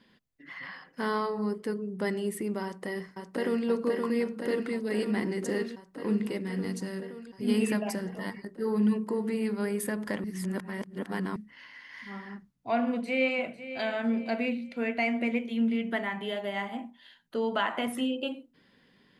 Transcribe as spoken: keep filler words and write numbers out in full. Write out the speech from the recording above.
हाँ वो तो बनी सी बात है। पर उन लोगों के पर भी वही मैनेजर, उनके मैनेजर, यही सब चलता है तो उनको भी वही सब करना बना। हाँ, और मुझे अम, अभी थोड़े टाइम पहले टीम लीड बना दिया गया है। तो बात ऐसी है कि